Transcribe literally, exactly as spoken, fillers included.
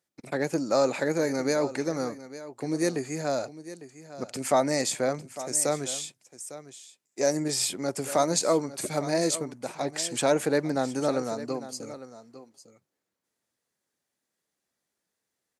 الحاجات ال اه الحاجات الأجنبية أو كده، ما الكوميديا اللي فيها ما بتنفعناش، فاهم؟ تحسها مش يعني مش ما تنفعناش، أو ما بتفهمهاش، ما بتضحكش. مش عارف العيب من عندنا ولا من عندهم بصراحة.